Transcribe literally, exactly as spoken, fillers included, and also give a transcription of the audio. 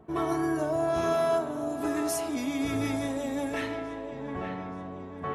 My love is here.